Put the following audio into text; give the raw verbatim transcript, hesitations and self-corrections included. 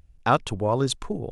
Out to Wally's pool.